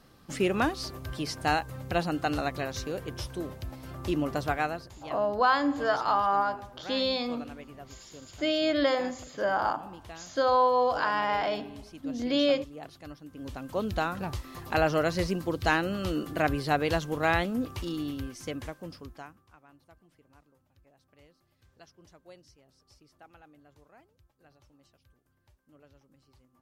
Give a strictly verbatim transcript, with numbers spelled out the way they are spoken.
Firmes, qui està presentant la declaració ets tu. I moltes vegades hi ha... Once a king silence, so I lead... que no s'han tingut en compte. Clar. Aleshores és important revisar bé l'esborrany i sempre consultar abans de confirmar-lo, perquè després les conseqüències, si està malament l'esborrany, les assumeixes tu, no les assumeixis ell.